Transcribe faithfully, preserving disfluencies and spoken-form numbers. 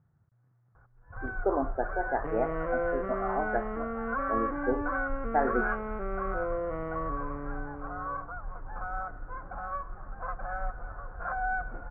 Il commença sa carrière en faisant un remplacement dans le show Salvation.